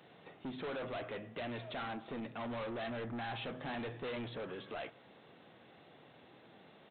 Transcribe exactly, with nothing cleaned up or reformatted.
he's sort of like a Dennis Johnson, Elmore Leonard mashup kind of thing, so there's like